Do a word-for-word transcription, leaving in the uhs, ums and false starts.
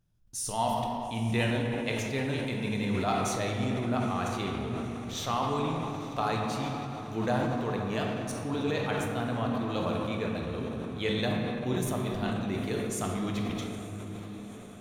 Soft, internal, external എന്നിങ്ങനെയുള്ള ശൈലിയിലുള്ള ആശയവും ഷാവോലിൻ, തായ്ചി, വുഡാൻ തുടങ്ങിയ സ്കൂളുകളെ അടിസ്ഥാനമാക്കിയുള്ള വർഗീകരണങ്ങളും എല്ലാം ഒരു സംവിധാനത്തിലേക്ക് സംയോജിപ്പിച്ചു.